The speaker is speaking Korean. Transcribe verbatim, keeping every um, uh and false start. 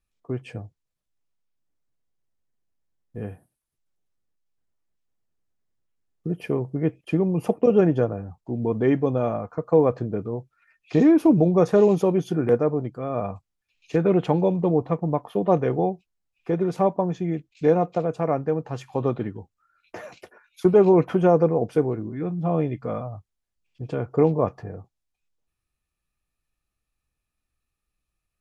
그렇죠. 예. 그렇죠. 그게 지금은 속도전이잖아요. 그 뭐 네이버나 카카오 같은 데도 계속 뭔가 새로운 서비스를 내다 보니까 제대로 점검도 못하고 막 쏟아내고 걔들 사업 방식이 내놨다가 잘 안 되면 다시 걷어들이고 수백억을 투자하더라도 없애버리고 이런 상황이니까 진짜 그런 것 같아요.